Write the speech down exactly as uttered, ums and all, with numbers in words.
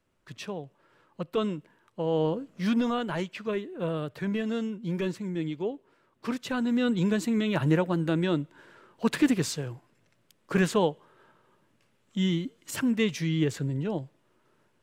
그렇죠? 어떤 어, 유능한 아이큐가 어, 되면은 인간 생명이고 그렇지 않으면 인간 생명이 아니라고 한다면 어떻게 되겠어요? 그래서 이 상대주의에서는요,